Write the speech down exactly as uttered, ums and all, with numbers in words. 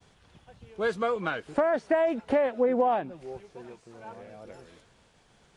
Where's Motormouth? First aid kit we want.